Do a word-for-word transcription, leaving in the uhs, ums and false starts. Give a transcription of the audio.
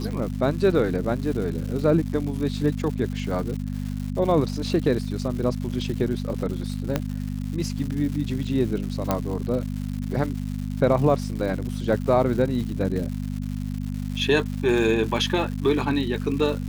Değil mi? Bence de öyle. Bence de öyle. Özellikle muz ve çilek çok yakışıyor abi. Onu alırsın. Şeker istiyorsan biraz pudra şekeri atarız üstüne. Mis gibi bir bici bici yediririm sana abi orada. Hem ferahlarsın da yani. Bu sıcakta harbiden iyi gider ya. Şey yap, e, başka böyle hani yakında